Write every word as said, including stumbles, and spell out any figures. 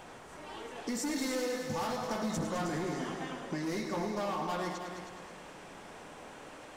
इसीलिए भारत कभी झुका नहीं है। मैं यही कहूँगा हमारे